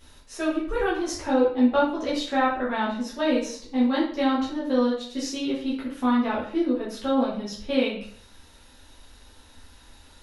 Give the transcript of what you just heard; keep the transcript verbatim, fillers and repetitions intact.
So he put on his coat and buckled a strap around his waist and went down to the village to see if he could find out who had stolen his pig.